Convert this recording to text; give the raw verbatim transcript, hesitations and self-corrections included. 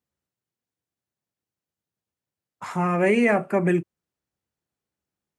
हाँ, वही आपका बिल